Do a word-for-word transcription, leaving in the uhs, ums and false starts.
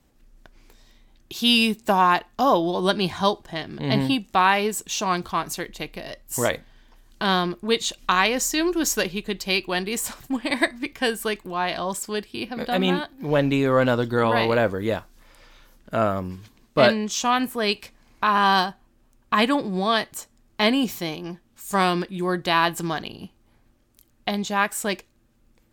he thought, oh, well, let me help him. Mm-hmm. And he buys Shawn concert tickets. Right. Um, which I assumed was so that he could take Wendy somewhere, because, like, why else would he have done that? I mean, that? Wendy or another girl right. or whatever, yeah. Um, but and Shawn's like, uh, I don't want anything from your dad's money. And Jack's like,